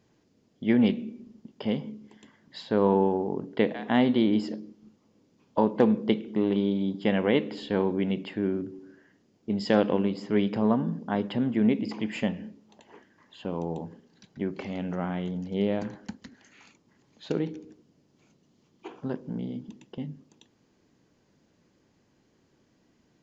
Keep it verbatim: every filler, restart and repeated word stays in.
unit. Okay, so the I D is automatically generated, so we need to insert only three column: item, unit, description. So you can write in here, sorry, let me again.